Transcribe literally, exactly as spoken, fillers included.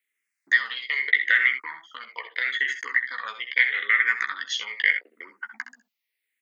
De origen británico, su importancia histórica radica en la larga tradición que acumula.